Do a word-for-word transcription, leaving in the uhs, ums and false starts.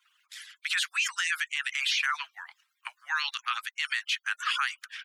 Because we live in a shallow world, a world of image and hype,